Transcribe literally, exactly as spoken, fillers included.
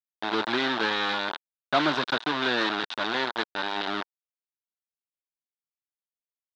גודלים, וכמה זה חשוב לשלב את